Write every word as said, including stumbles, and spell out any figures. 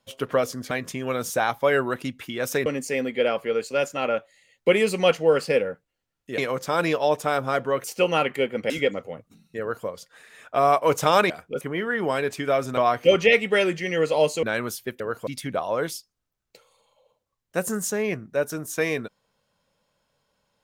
depressing. nineteen won a Sapphire rookie P S A. An insanely good outfielder, so that's not a. But he is a much worse hitter. Yeah, Ohtani all-time high, Brooks. Still not a good comparison. You get my point. Yeah, we're close. Uh, Ohtani. Yeah, can we rewind to two thousand? No, Jackie Bradley Junior was also nine was fifty. We're close. fifty-two dollars. That's insane. That's insane.